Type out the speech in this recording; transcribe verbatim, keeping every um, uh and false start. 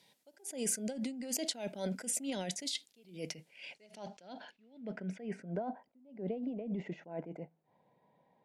Vaka sayısında dün göze çarpan kısmi artış geriledi. Vefatta yoğun bakım sayısında düne göre yine düşüş var dedi.